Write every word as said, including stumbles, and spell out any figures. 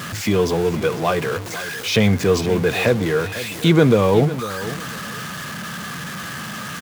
feels a little bit lighter. Shame feels a little bit heavier, even though